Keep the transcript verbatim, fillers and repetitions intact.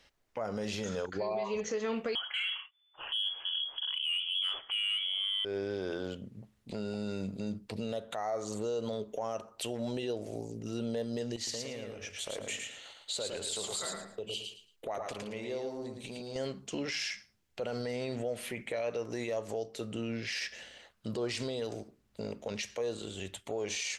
Pá, imagina, eu lá... imagino que seja um país... Uh, na casa, num quarto, mil, de mil e cem euros, percebes? Ou seja, se eu receber quatro mil e quinhentos, para mim vão ficar ali à volta dos dois mil, com despesas, e depois